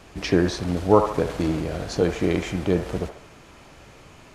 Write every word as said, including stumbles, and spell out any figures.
And the work that the uh, association did for the